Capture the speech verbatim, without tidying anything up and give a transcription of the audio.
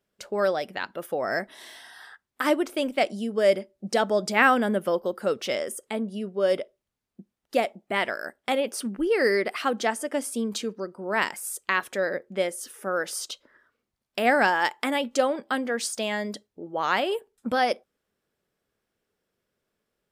tour like that before, I would think that you would double down on the vocal coaches and you would get better. And it's weird how Jessica seemed to regress after this first era, and I don't understand why, but